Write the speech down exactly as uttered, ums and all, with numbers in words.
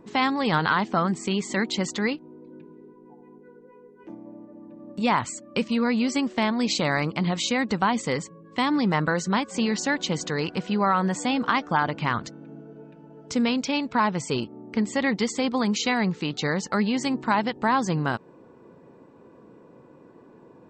Family on iPhone. See search history. Yes, if you are using family sharing and have shared devices, family members might see your search history if you are on the same iCloud account. To maintain privacy, consider disabling sharing features or using private browsing mode.